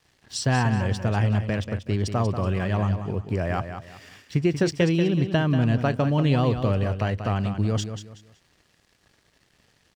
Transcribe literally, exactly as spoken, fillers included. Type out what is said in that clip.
säännöistä lähinnä perspektiivistä autoilija ja jalankulkija. Ja sitten itse asiassa kävi ilmi tämmöinen, että aika moni autoilija taitaa niin kuin jos